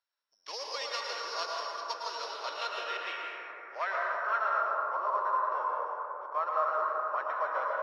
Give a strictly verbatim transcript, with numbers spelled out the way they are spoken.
దోపిడీ దొంగలు ఆ చుట్టుపక్కల అల్లర్లు రేపి వాళ్ళ దుకాణాలను కొల్లగొట్టడంతో దుకాణదారులు మండిపడ్డారు.